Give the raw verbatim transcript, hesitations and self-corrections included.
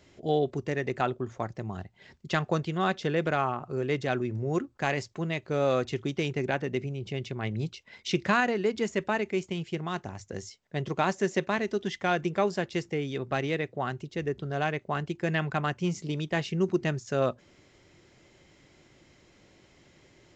o putere de calcul foarte mare. Deci am continuat celebra lege a lui Moore, care spune că circuite integrate devin din ce în ce mai mici și care lege se pare că este infirmată astăzi. Pentru că astăzi se pare totuși că din cauza acestei bariere cuantice, de tunelare cuantică, ne-am cam atins limita și nu putem să